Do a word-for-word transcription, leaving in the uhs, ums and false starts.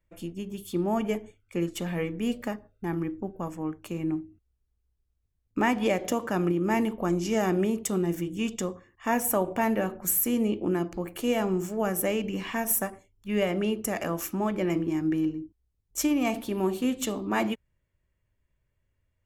kijiji kimoja kilichoharibika na mlipuko wa volkeno. Maji yatoka mlimani kwa njia ya mito na vijito, hasa upande wa kusini unapokea mvua zaidi, hasa juu ya mita elfu moja na mia mbili. Chini ya kimo hicho maji